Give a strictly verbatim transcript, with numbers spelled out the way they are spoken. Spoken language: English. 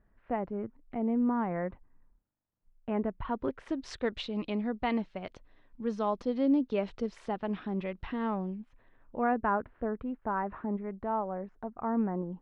feted, and admired, and a public subscription in her benefit resulted in a gift of seven hundred pounds, or about thirty-five hundred dollars of our money.